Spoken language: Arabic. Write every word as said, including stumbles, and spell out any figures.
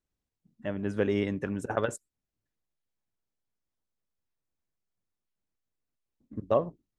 يعني بالنسبه لايه انت المساحه بس؟ ضغط.